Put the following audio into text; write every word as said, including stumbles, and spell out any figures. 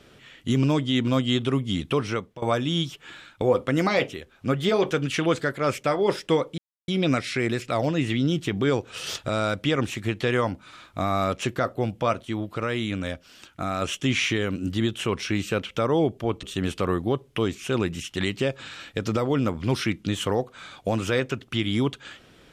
и многие-многие другие, тот же Повалий, вот, понимаете? Но дело-то началось как раз с того, что именно Шелест, а он, извините, был э, первым секретарем э, ЦК Компартии Украины э, с тысяча девятьсот шестьдесят второго по тысяча девятьсот семьдесят второй год, то есть целое десятилетие, это довольно внушительный срок, он за этот период